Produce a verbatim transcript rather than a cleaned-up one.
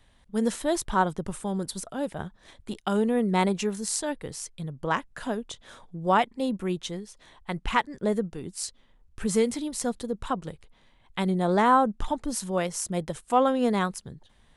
When the first part of the performance was over, the owner and manager of the circus, in a black coat, white knee breeches, and patent leather boots, presented himself to the public and in a loud, pompous voice made the following announcement.